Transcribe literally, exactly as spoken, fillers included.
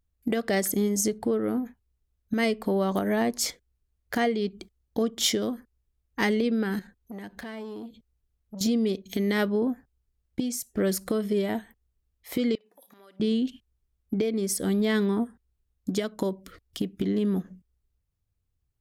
Dorcas Inzikuro, Michael Wakorach, Khalid Aucho, Halima Nakai, Jimmy Enabu, Peace Proscovia, Philip Omodi, Dennis Onyango, Jacob Kiplimo.